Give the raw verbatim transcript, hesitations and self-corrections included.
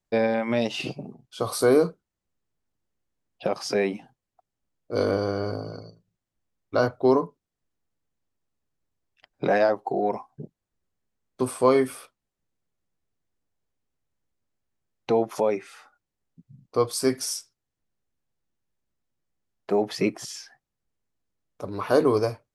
آه ماشي. شخصية. شخصية. آه لاعب كورة. لاعب كورة. توب فايف. توب فايف. توب سكس. توب سيكس. طب ما حلو ده.